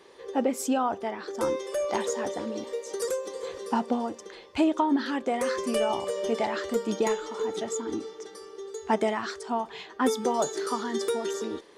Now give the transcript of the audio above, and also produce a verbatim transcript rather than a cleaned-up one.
و بسیار درختان در سرزمینت و باد پیغام هر درختی را به درخت دیگر خواهد رسانید و درختها از باد خواهند پرسید